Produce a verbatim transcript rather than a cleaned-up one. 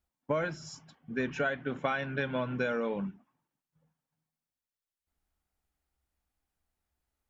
First, they tried to find him on their own.